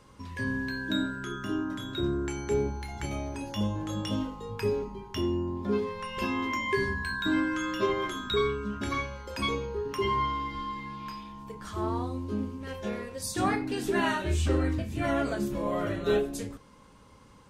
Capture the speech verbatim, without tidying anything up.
The calm after the stork is rather short if you're left for and left to